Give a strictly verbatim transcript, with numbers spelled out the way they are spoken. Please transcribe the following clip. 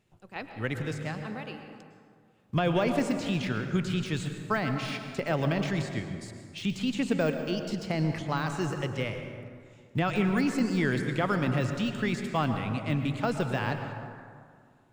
Okay. You ready for this, Kat? I'm ready. My wife is a teacher who teaches French to elementary students. She teaches about eight to ten classes a day. Now, in recent years, the government has decreased funding, and because of that,